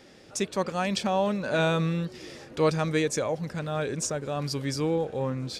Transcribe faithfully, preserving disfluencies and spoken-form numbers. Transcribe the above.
TikTok reinschauen. Ähm, dort haben wir jetzt ja auch einen Kanal, Instagram sowieso und